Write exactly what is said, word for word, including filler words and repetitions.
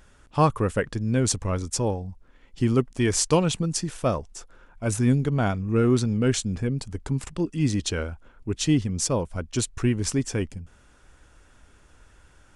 Harker affected no surprise at all. He looked the astonishment he felt as the younger man rose and motioned him to the comfortable easy-chair which he himself had just previously taken.